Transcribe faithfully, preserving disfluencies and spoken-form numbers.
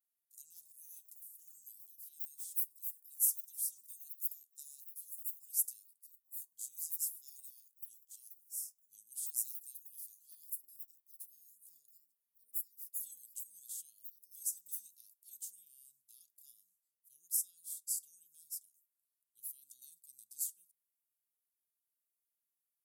but they're not really performing the way they should be. And so there's something about that characteristic that Jesus flat out rejects. He wishes that they were either hot or cold. If you enjoy the show, visit me at patreon.com forward slash storymaster. You'll find the link in the description.